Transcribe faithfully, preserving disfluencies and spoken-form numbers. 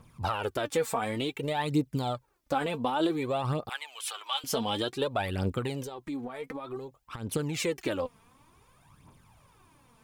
भारताचे फाळणीक न्याय दितना ताणें बालविवाह आनी मुसलमान समाजांतल्या बायलांकडेन जावपी वायट वागणूक हांचो निशेध केलो.